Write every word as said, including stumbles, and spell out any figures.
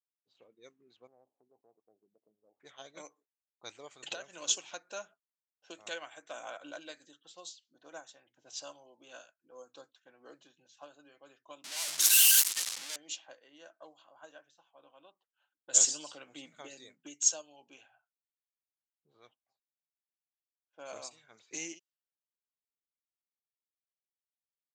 الإسرائيليات بالنسبة لنا حاجة كويسة جدًا، لو في حاجة آه. كدابة في أنت القرآن عارف إن الرسول فهي حتى الرسول آه. اتكلم عن حتى قال قال لك دي قصص بتقولها عشان تتسامروا بيها، اللي هو تقعد كانوا بيقعدوا إن أصحاب اليهود يقعدوا يحكوها لبعض إن هي مش حقيقية أو ح محدش عارف صح والّا غلط، بس إن هم بس كانوا بي خمسين، يعني خمسين. بيتسامروا بيها. بالضبط. ف خمسين، خمسين. إيه